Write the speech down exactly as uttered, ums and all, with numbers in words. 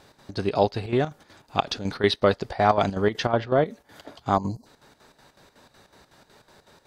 to the alter here uh, to increase both the power and the recharge rate. Um,